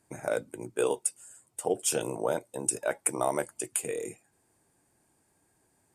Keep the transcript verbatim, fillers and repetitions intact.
had been built, Tulchin went into economic decay.